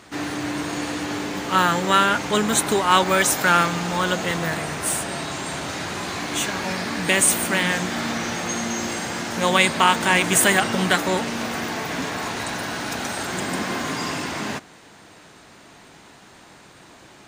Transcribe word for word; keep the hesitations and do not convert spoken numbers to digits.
Uh, one, almost two hours from Mall of Emirates. Siya akong best friend. Ngaway pakay, Bisaya tong dako.